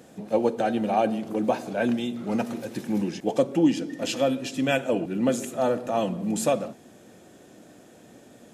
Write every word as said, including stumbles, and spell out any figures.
هو التعليم العالي والبحث العلمي ونقل التكنولوجيا. وقد توجت أشغال الاجتماع الأول للمجلس الأعلى للتعاون بالمصادقة